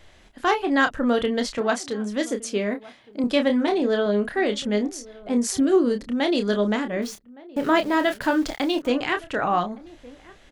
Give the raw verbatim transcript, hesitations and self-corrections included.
If I had not promoted Mister Weston's visits here, and given many little encouragements, and smoothed many little matters, it might not have come to anything after all.